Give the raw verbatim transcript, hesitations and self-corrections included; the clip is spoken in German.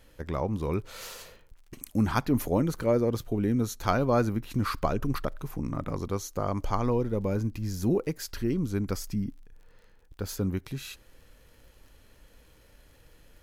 glauben soll. Und hat im Freundeskreis auch das Problem, dass teilweise wirklich eine Spaltung stattgefunden hat. Also dass da ein paar Leute dabei sind, die so extrem sind, dass die, dass dann wirklich